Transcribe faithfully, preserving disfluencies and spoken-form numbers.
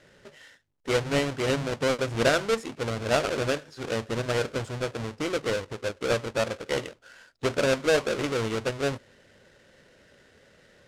tienen, tienen motores grandes y por lo general obviamente eh, tienen mayor consumo de combustible que, que cualquier otro carro pequeño. Yo por ejemplo te digo, yo tengo un